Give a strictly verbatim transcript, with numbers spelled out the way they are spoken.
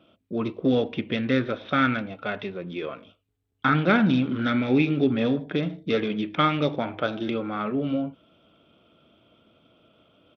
ulikuwa ukipendeza sana nyakati za jioni. Angani mna mawingu meupe yaliyojipanga kwa mpangilio maalumu.